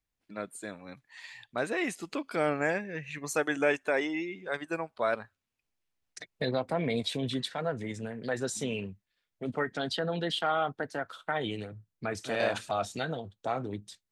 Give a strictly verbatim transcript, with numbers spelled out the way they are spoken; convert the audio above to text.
final de semana. Mas é isso, tô tocando, né? A responsabilidade tá aí, a vida não para. Exatamente, um dia de cada vez, né? Mas assim, o importante é não deixar a peteca cair, né? Mas que é É, fácil, né? Não, tá doido.